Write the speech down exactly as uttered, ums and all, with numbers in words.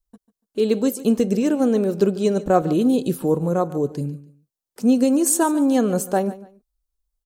или быть интегрированными в другие направления и формы работы. Книга, несомненно, станет